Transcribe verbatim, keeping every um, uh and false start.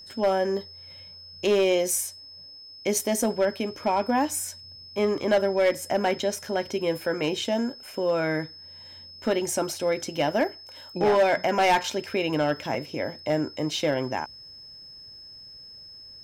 One is, is this a work in progress? In, in other words, am I just collecting information for putting some story together? Yeah. Or am I actually creating an archive here and, and sharing that?